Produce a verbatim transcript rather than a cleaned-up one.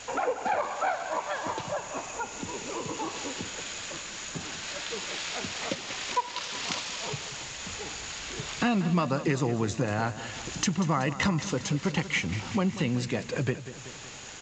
And Mother is always there to provide comfort and protection when things get a bit